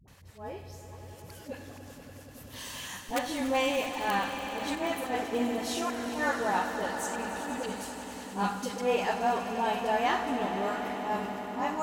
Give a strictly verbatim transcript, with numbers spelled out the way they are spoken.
Wipes? What you may, uh, what you may have read in the short paragraph that's included uh, today about my diaconal work, um, I